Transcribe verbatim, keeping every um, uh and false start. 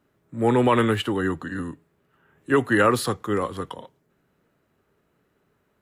モノマネの人がよく言う。よくやる桜坂。